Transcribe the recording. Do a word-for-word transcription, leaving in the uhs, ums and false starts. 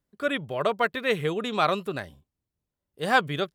ଦୟାକରି ବଡ଼ ପାଟିରେ ହେଉଡ଼ି ମାରନ୍ତୁ ନାହିଁ, ଏହା ବିରକ୍ତିକର